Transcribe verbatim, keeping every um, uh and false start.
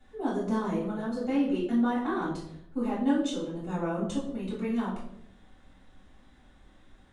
Mother died when I was a baby, and my aunt, who had no children of her own, took me to bring up.